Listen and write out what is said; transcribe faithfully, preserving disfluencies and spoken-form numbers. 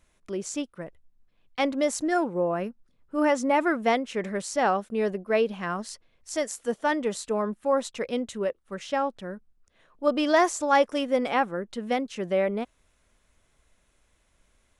secret, and Miss Milroy, who has never ventured herself near the great house since the thunderstorm forced her into it for shelter, will be less likely than ever to venture there now.